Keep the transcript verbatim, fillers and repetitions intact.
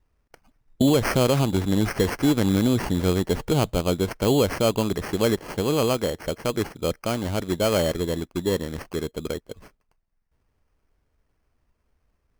U S A rahandusminister Steven Mnuchin soovitas pühapäeval tõsta U S A kongressi valitsuse võlalage, et saaks abistada orkaani Harvey tagajärgede likvideerimist, kirjutab Reuters.